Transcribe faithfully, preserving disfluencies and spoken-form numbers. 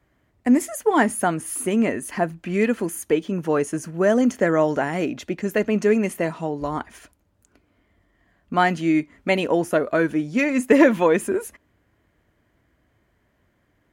And this is why some singers have beautiful speaking voices well into their old age, because they've been doing this their whole life. Mind you, many also overuse their voices.